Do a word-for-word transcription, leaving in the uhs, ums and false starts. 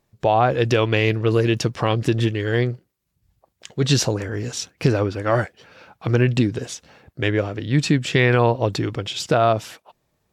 bought a domain related to prompt engineering, which is hilarious because I was like, all right, I'm going to do this. Maybe I'll have a YouTube channel. I'll do a bunch of stuff.